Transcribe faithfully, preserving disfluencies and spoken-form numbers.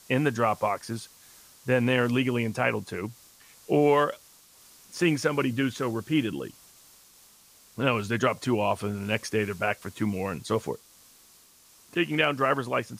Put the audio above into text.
in the drop boxes than they're legally entitled to, or seeing somebody do so repeatedly. In other words, they drop two off and the next day they're back for two more and so forth. Taking down driver's license